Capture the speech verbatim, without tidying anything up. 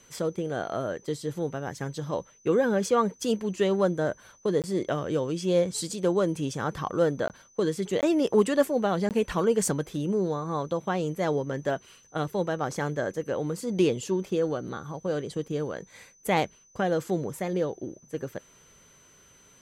收听了呃，就是父母百宝箱之后，有任何希望进一步追问的，或者是呃有一些实际的问题想要讨论的，或者是觉得哎你我觉得父母百宝箱可以讨论一个什么题目啊哈，都欢迎在我们的呃父母百宝箱的这个我们是脸书贴文嘛哈，会有脸书贴文在快乐父母三六五这个粉。